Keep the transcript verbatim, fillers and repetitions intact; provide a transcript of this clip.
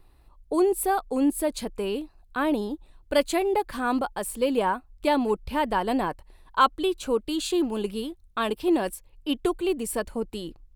उंच उंच छते आणि प्रचंड खांब असलेल्या त्या मोठ्या दालनात आपली छोटीशी मुलगी आणखीनच इटुकली दिसत होती.